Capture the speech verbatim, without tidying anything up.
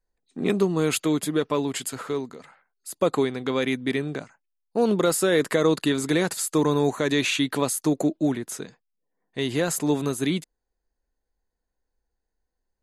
«Не думаю, что у тебя получится, Хелгар», — спокойно говорит Беренгар. Он бросает короткий взгляд в сторону уходящей к востоку улицы. Я, словно зритель,